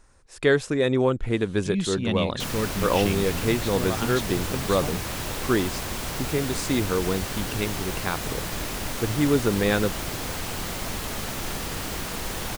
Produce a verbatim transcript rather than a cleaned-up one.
Scarcely anyone paid a visit to her dwelling, her only occasional visitor being her brother, a priest, who came to see her when he came to the capital. But he was a man of